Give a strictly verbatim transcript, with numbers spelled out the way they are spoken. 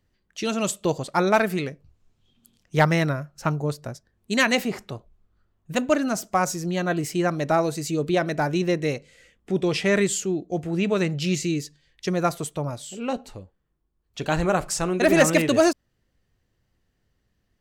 Κοινός είναι ο στόχος. Αλλά ρε φίλε, για μένα, σαν Κώστας, είναι ανέφικτο. Δεν μπορείς να σπάσεις μια αλυσίδα μετάδοσης η οποία μεταδίδεται που το χέρι σου οπουδήποτε εγγύσεις και μετά στο στόμα σου. Λότο. Και κάθε μέρα αυξάνονται οι πιθανότητες.